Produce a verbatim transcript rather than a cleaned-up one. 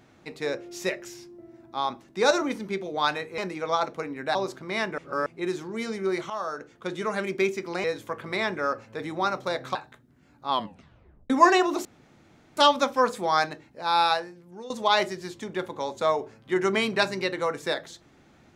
into six. Um, the other reason people want it, and that you're allowed to put in your deck, is Commander. It is really, really hard because you don't have any basic lands for Commander that if you want to play a deck. Um, we weren't able to solve the first one. Uh, rules-wise, it's just too difficult, so your domain doesn't get to go to six.